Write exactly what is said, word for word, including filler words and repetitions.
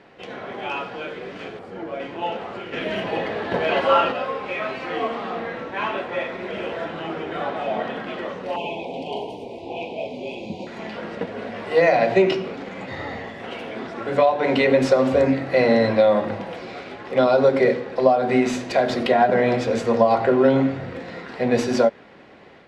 Yeah, I think we've all been given something, and um, you know, I look at a lot of these types of gatherings as the locker room, and this is our